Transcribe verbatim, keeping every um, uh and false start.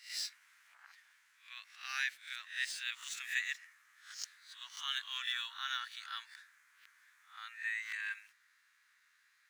Well, I've got this uh, custom fitted so Planet Audio Anarchy amp and a um,